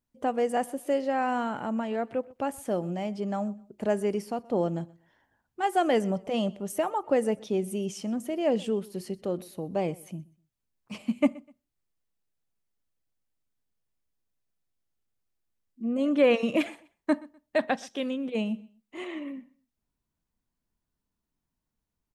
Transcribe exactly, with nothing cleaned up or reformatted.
Talvez essa seja a a maior preocupação, né, de não trazer isso à tona. Mas ao mesmo tempo, se é uma coisa que existe, não seria justo se todos soubessem? Ninguém. Eu acho que ninguém.